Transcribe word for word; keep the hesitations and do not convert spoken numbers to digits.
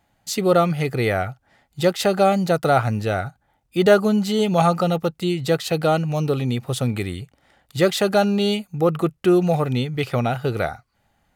शिवराम हेगड़ेआ यक्षगान जात्रा हानजा, इडागुंजी महागणपति यक्षगान मंडलीनि फसंगिरि, यक्षगाननि बोदगुट्टू महरनि बेखेवना होग्रा।